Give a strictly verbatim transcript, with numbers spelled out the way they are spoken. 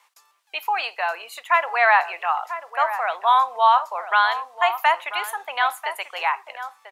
Before you go, you should try to wear out your dog. Go for a long walk or run, play fetch, or do something else physically active.